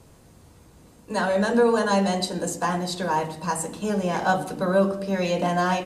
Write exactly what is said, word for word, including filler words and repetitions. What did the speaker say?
Now remember when I mentioned the Spanish-derived Passacaglia of the Baroque period, and I